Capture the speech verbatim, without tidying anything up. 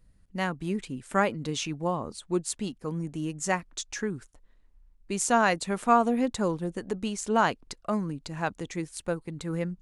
Now Beauty, frightened as she was, would speak only the exact truth. Besides, her father had told her that the beast liked only to have the truth spoken to him.